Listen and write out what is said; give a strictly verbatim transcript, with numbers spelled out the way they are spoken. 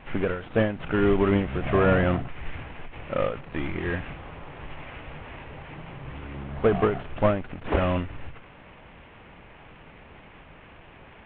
We got our sand screw. What do we need for terrarium? Uh, let's see here. Clay bricks, planks, and stone.